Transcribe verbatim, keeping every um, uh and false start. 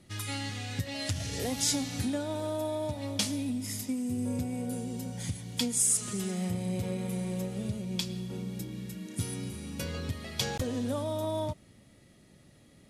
Let your glory fill this place, Lord.